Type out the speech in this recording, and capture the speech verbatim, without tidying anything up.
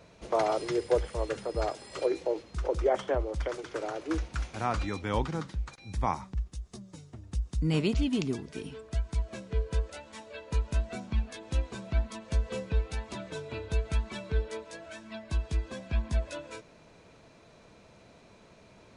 Pa nije potrebno da sada objašnjamo o čemu se radi. Radio Beograd dva. Nevidljivi ljudi.